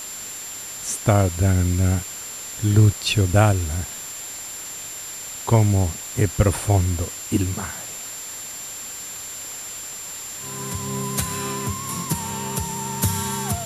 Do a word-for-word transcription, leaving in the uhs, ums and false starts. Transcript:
Stardust Lucio Dalla, como è profondo il mare.